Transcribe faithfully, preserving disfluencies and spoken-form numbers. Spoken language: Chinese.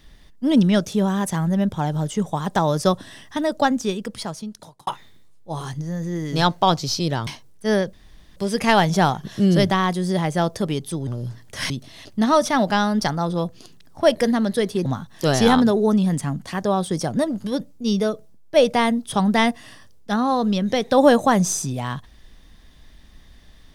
因为你没有踢的话，他常常在那边跑来跑去滑倒的时候，他那个关节一个不小心，哇，真的是你要抱起细郎，这不是开玩笑、啊嗯、所以大家就是还是要特别注意、嗯、对。然后像我刚刚讲到说会跟他们最贴嘛，对、啊，其实他们的窝你很长，他都要睡觉，那不你的被单、床单，然后棉被都会换洗啊。